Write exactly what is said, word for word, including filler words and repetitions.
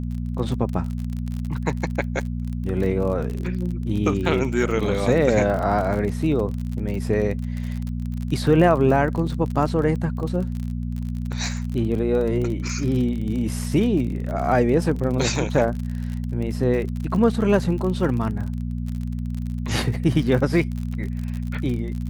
Con su papá. Yo le digo, y Totalmente no sé, irrelevante. a- agresivo. Y me dice, ¿y suele hablar con su papá sobre estas cosas? Y yo le digo, y, y- y sí, hay veces, pero no se escucha. Y me dice, ¿y cómo es su relación con su hermana? Y yo así, y